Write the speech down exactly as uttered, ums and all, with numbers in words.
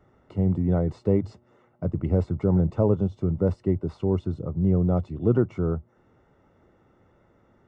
came to the United States at the behest of German intelligence to investigate the sources of neo-Nazi literature.